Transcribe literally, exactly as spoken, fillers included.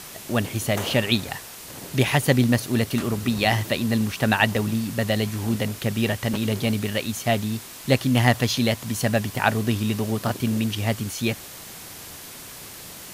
وانحسار الشرعية. بحسب المسؤولة الأوروبية فإن المجتمع الدولي بذل جهودا كبيرة إلى جانب الرئيس هادي، لكنها فشلت بسبب تعرضه لضغوطات من جهات سياسية